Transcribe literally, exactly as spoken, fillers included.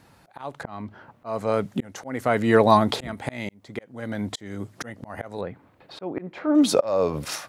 outcome of a you know, twenty-five year long campaign to get women to drink more heavily. So in terms of